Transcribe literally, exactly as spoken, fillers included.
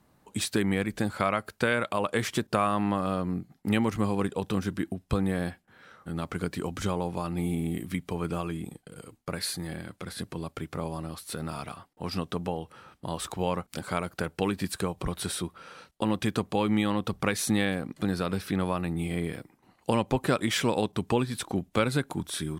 istej miery ten charakter, ale ešte tam nemôžeme hovoriť o tom, že by úplne napríklad tí obžalovaní vypovedali presne, presne podľa pripravovaného scenára. Možno to bol mal skôr ten charakter politického procesu. Ono tieto pojmy, ono to presne úplne zadefinované nie je. Ono pokiaľ išlo o tú politickú perzekúciu,